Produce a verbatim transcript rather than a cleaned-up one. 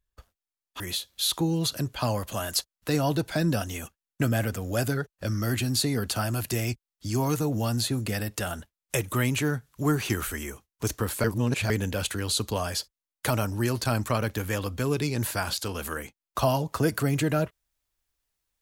Schools and power plants, they all depend on you. No matter the weather, emergency, or time of day, you're the ones who get it done. At Grainger, we're here for you with professional industrial supplies. Count on real-time product availability and fast delivery. Call, click Grainger dot com.